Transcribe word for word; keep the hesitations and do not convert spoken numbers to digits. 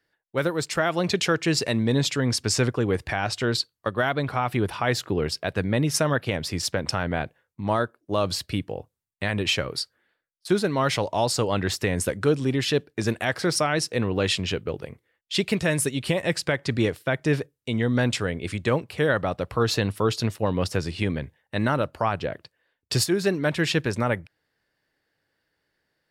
Whether it was traveling to churches and ministering specifically with pastors, or grabbing coffee with high schoolers at the many summer camps he's spent time at, Mark loves people, and it shows. Susan Marshall also understands that good leadership is an exercise in relationship building. She contends that you can't expect to be effective in your mentoring if you don't care about the person first and foremost as a human, and not a project. To Susan, mentorship is not a